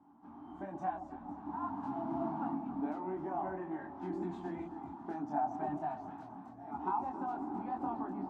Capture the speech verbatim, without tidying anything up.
Fantastic. There we go. Heard it here. Houston Street. Fantastic. Fantastic. How you guys saw us, you guys saw us for Houston.